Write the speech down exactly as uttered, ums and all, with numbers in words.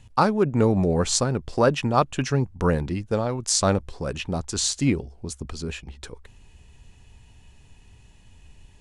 I would no more sign a pledge not to drink brandy than I would sign a pledge not to steal, was the position he took.